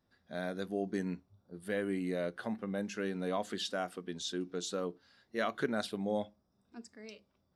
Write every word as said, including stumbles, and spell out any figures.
Uh, they've all been very uh, complimentary, and the office staff have been super. So, yeah, I couldn't ask for more. That's great.